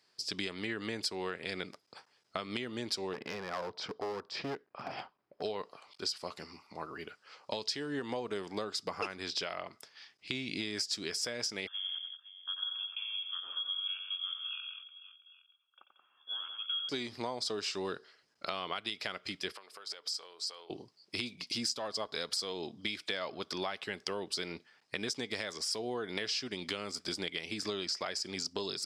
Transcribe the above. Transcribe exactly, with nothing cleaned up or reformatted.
to be a mere mentor and an, a mere mentor and an alter, or uh, or this fucking margarita. Ulterior motive lurks behind his job. He is to assassinate. Long story short, um, I did kind of peep it from the first episode. So he he starts off the episode beefed out with the lycanthropes, and and this nigga has a sword, and they're shooting guns at this nigga, and he's literally slicing these bullets